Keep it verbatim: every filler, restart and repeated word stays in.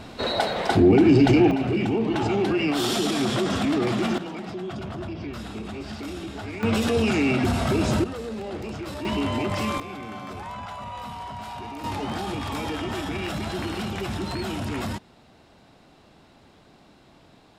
Ladies and gentlemen, please welcome celebrating our winner in the first year of physical excellence and tradition, the best band in the land, the Squirrel Buster People Marching Band. The performance by the Living Band features the music of Chris Ellington.